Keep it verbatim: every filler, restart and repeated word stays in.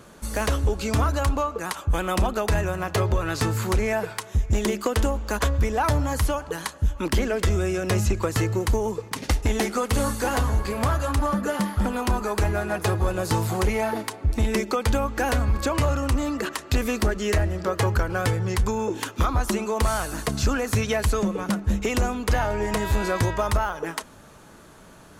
Ukimwaga mboga, wanamwaga ugali wanatobo na sufuria. Nilikotoka pilau na soda, mkilo juu hiyo ni siku kwa sikukuu. Nilikotoka ukimwaga mboga, wanamwaga ugali wanatobo na sufuria. Nilikotoka mchongo runinga, T V kwa jirani mpaka kanawe miguu. Mama singo mala, shule sijasoma, ila mtaa ulinifunza kupambana.